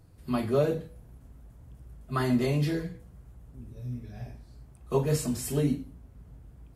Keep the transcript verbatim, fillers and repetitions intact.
Am I good? Am I in danger? Go get some sleep.